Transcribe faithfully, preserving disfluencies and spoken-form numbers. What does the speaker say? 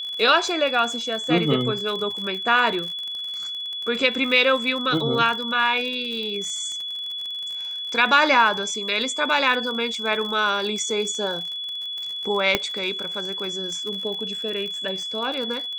Eu achei legal assistir a série e uhum. depois ver o documentário, porque primeiro eu vi uma, uhum. um lado mais trabalhado, assim, né? Eles trabalharam também, tiveram uma licença poética aí pra fazer coisas um pouco diferentes da história, né?